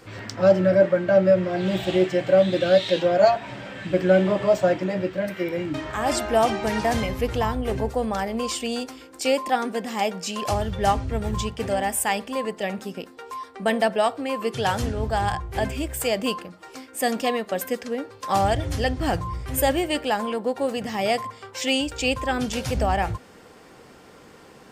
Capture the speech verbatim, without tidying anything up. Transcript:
आज नगर बंडा में माननीय श्री चेतराम विधायक के द्वारा विकलांगों को साइकिलें वितरण की गई। आज ब्लॉक बंडा में विकलांग लोगों को माननीय श्री चेतराम विधायक जी और ब्लॉक प्रमुख जी के द्वारा साइकिलें वितरण की गई। बंडा ब्लॉक में विकलांग लोग अधिक से अधिक संख्या में उपस्थित हुए और लगभग सभी विकलांग लोगों को विधायक श्री चेतराम जी के द्वारा